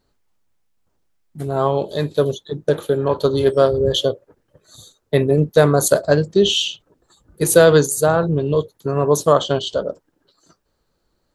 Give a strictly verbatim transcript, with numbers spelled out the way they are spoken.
أنا هو أنت مشكلتك في النقطة دي إيه بقى يا باشا؟ إن أنت ما سألتش إيه سبب الزعل من نقطة إن أنا بسهر عشان أشتغل.